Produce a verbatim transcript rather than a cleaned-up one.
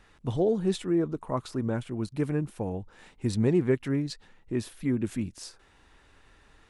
The whole history of the Croxley Master was given in full, his many victories, his few defeats.